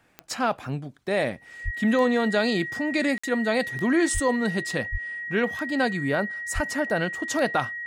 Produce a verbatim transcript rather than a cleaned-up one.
차 방북 때 김정은 위원장이 이 풍계리 핵실험장에 되돌릴 수 없는 해체를 확인하기 위한 사찰단을 초청했다.